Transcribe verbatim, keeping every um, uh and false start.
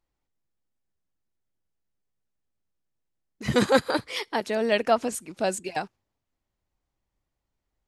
अच्छा, वो लड़का फंस फंस गया।